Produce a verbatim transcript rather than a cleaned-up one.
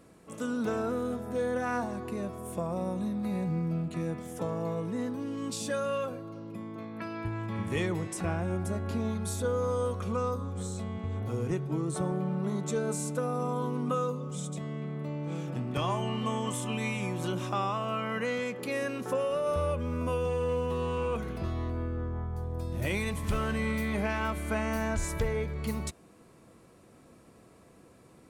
The love that I kept falling in kept falling short. There were times I came so close, but it was only just almost, and almost leaves a heart aching for more. Ain't it funny how fast fate can